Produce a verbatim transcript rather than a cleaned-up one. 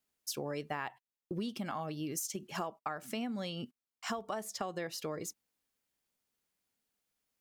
story that we can all use to help our family, help us tell their stories.